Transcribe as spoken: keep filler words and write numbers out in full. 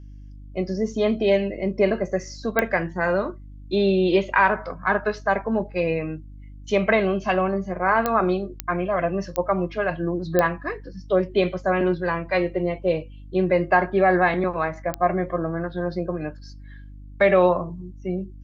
Entonces sí entiendo, entiendo que estés súper cansado y es harto, harto estar como que siempre en un salón encerrado. A mí, a mí la verdad me sofoca mucho la luz blanca, entonces todo el tiempo estaba en luz blanca, yo tenía que inventar que iba al baño o a escaparme por lo menos unos cinco minutos. Pero sí.